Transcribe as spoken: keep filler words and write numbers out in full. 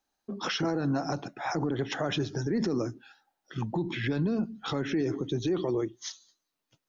Хшараны аҭыԥҳа гәырӷьаҽҳәашас данриҭалак, ргәы ԥжәаны рхаҿы еиқәаҵәаӡа иҟалоит.